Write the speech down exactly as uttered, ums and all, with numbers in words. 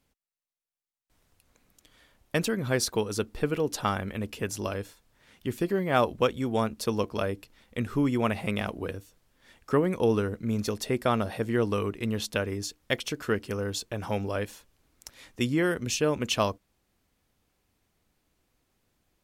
Entering high school is a pivotal time in a kid's life. You're figuring out what you want to look like and who you want to hang out with. Growing older means you'll take on a heavier load in your studies, extracurriculars, and home life. The year Michelle Michalka